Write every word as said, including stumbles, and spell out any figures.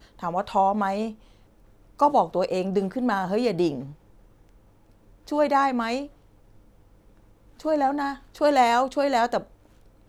ถามว่าท้อไหมก็บอกตัวเองดึงขึ้นมาเฮ้ยอย่าดิ่งช่วยได้ไหมช่วยแล้วนะช่วยแล้วช่วยแล้วแต่